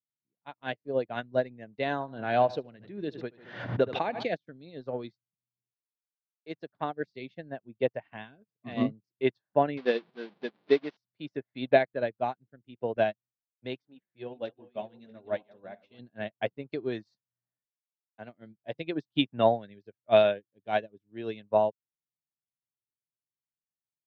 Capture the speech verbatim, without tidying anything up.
I feel like I'm letting them down, and I also want to do this. But the podcast for me is always, it's a conversation that we get to have. Mm-hmm. And it's funny that the, the biggest piece of feedback that I've gotten from people that makes me feel like we're going in the right direction. And I, I think it was, I don't remember, I think it was Keith Nolan. He was a, uh, a guy that was really involved.